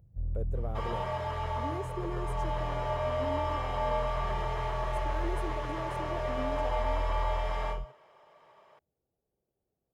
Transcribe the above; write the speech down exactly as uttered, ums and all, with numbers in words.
Petr Vádler. Dnes na nás čeká